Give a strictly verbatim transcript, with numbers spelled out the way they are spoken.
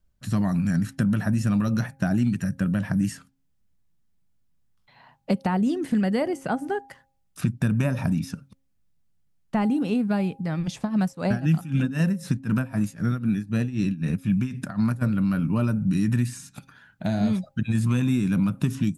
طبعا يعني في التربيه الحديثه انا مرجح التعليم بتاع التربيه الحديثه. التعليم في المدارس قصدك؟ في التربيه الحديثه. تعليم ايه بقى ده؟ مش فاهمة سؤالك تعليم في اصلا. المدارس في التربيه الحديثه، يعني انا بالنسبه لي ال- في البيت عامه لما الولد بيدرس، آه، امم. فبالنسبه لي لما الطفل